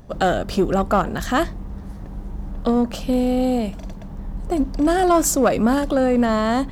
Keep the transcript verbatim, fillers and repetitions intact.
เอ่อผิวเราก่อนนะคะโอเคแต่หน้าเราสวยมากเลยนะ